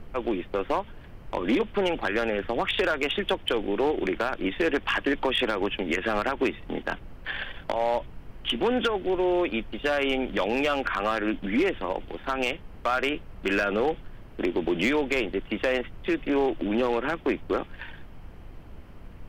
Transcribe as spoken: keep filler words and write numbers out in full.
하고 있어서 어, 리오프닝 관련해서 확실하게 실적적으로 우리가 이 수혜를 받을 것이라고 좀 예상을 하고 있습니다. 어, 기본적으로 이 디자인 역량 강화를 위해서 뭐 상해, 파리, 밀라노 그리고 뭐 뉴욕에 이제 디자인 스튜디오 운영을 하고 있고요.